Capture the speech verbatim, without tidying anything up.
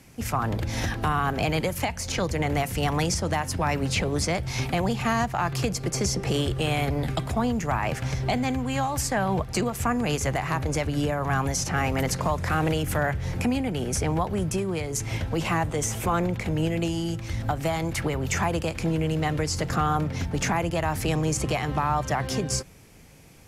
Fund, um, and it affects children and their families, so that's why we chose it. And we have our kids participate in a coin drive, and then we also do a fundraiser that happens every year around this time, and it's called Comedy for Communities. And what we do is we have this fun community event where we try to get community members to come, we try to get our families to get involved, our kids